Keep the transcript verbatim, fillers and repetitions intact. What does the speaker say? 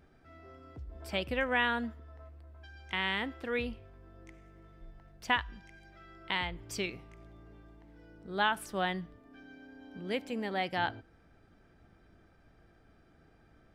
Take it around, and three. Tap, and two. Last one, lifting the leg up.